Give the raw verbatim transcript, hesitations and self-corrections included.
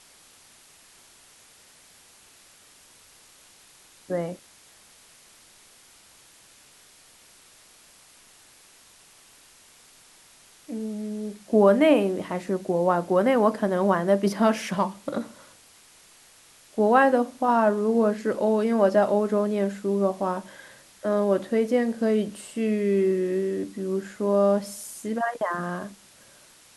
对。嗯，国内还是国外？国内我可能玩的比较少。国外的话，如果是欧，因为我在欧洲念书的话，嗯，我推荐可以去，比如说西班牙，